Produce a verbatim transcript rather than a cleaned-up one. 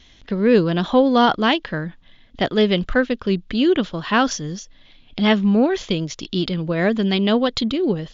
Guru and a whole lot like her that live in perfectly beautiful houses and have more things to eat and wear than they know what to do with.